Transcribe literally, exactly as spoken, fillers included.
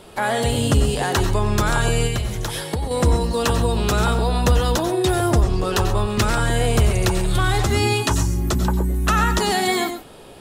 Ali, Ali Bomaye, ooh, golo boma, wombolo boma, wombolo bomaye. My peace, I could